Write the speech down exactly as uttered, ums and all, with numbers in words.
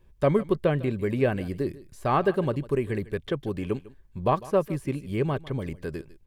தமிழ்ப் புத்தாண்டில் வெளியான இது சாதக மதிப்புரைகளைப் பெற்ற போதிலும் பாக்ஸ் ஆஃபிஸில் ஏமாற்றம் அளித்தது.